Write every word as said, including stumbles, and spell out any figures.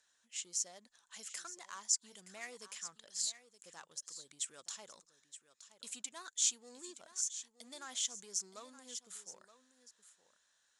she said. "I've come to ask you to marry the Countess," for that was the lady's real title. "If you do not, she will leave us, and then I shall be as lonely as before."